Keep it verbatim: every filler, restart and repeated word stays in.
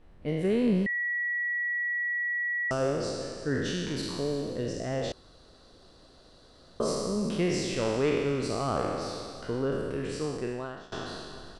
And then her cheek is cold as ash. One kiss shall wake those eyes to lift their silken lashes.